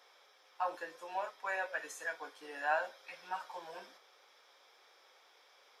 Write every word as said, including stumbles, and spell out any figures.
Aunque el tumor puede aparecer a cualquier edad, es más común